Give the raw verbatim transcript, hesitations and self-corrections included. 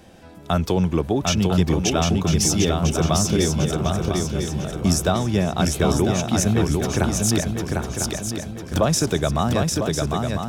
Anton Globočnik je bil član komisije konzervatorjev izdal je arheološki zemljevid Kranjske. dvajsetega maja